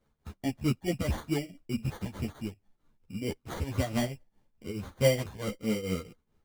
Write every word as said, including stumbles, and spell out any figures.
entre compassion et distanciation, mais sans arrêt, euh, faire euh,